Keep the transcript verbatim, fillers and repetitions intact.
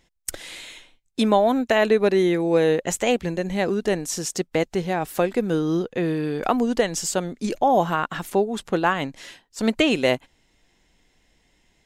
I morgen, der løber det jo af stablen, den her uddannelsesdebat, det her folkemøde øh, om uddannelse, som i år har, har fokus på legen, som en del af